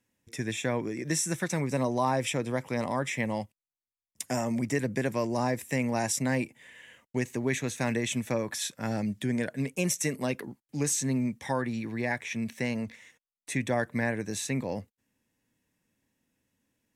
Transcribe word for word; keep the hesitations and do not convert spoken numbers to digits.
to the show. This is the first time we've done a live show directly on our channel. Um, we did a bit of a live thing last night with the Wish List Foundation folks, um, doing an instant like listening party reaction thing to Dark Matter, the single.